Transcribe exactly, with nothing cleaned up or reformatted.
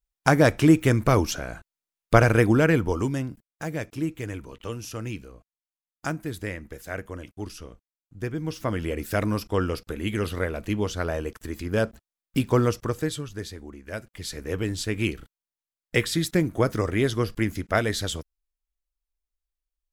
Haga clic en pausa. Para regular el volumen, haga clic en el botón sonido. Antes de empezar con el curso, debemos familiarizarnos con los peligros relativos a la electricidad y con los procesos de seguridad que se deben seguir. Existen cuatro riesgos principales asociados.